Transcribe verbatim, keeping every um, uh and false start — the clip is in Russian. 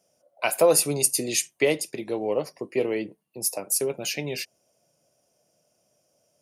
Осталось вынести лишь пять приговоров по первой инстанции в отношении